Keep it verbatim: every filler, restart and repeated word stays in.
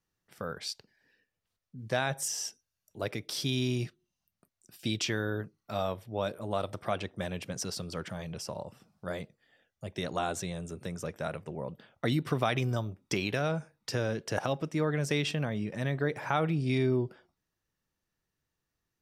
first. That's like a key feature of what a lot of the project management systems are trying to solve, right? Like the Atlassians and things like that of the world. Are you providing them data to to help with the organization? Are you integrate? How do you